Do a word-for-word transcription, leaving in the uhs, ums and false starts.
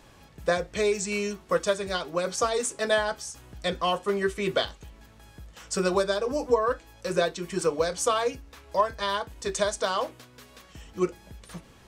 that pays you for testing out websites and apps and offering your feedback. So the way that it would work is that you choose a website or an app to test out. You would